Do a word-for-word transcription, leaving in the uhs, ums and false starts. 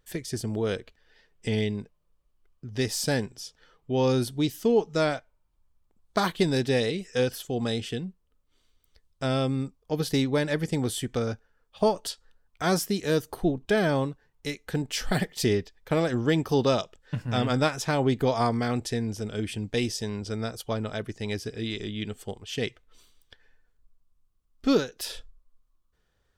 fixes and work in this sense was we thought that back in the day, Earth's formation, um, obviously when everything was super hot, as the Earth cooled down, it contracted, kind of like wrinkled up. Mm-hmm. Um, and that's how we got our mountains and ocean basins. And that's why not everything is a, a uniform shape. But